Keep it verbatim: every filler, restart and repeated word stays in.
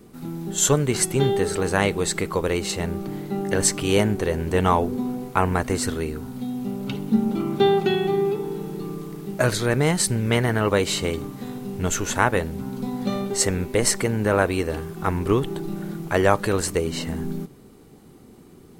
Són distintes les aigües que cobreixen els qui entren de nou al mateix riu. Els remers menen el vaixell, no s'ho saben, s'empesquen de la vida, en brut, allò que els deixa.